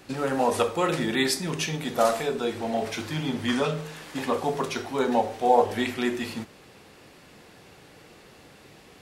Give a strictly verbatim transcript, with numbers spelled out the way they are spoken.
Imamo zaprli resni učinki take, da jih bomo občutili in videli, jih lahko pričakujemo po dveh letih.